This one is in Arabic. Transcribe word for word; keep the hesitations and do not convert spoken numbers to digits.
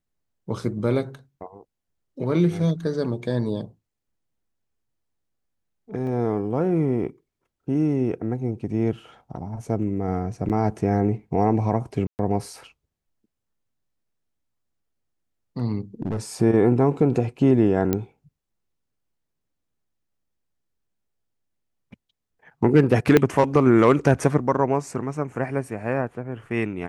واخد بالك؟ اه. واللي تمام. فيها كذا مكان يعني. آه والله، في أماكن كتير على حسب ما سمعت يعني، وأنا ما خرجتش برا مصر. مم. بس أنت ممكن تحكي لي يعني، ممكن تحكي لي بتفضل لو أنت هتسافر برا مصر مثلا في رحلة سياحية هتسافر فين يعني؟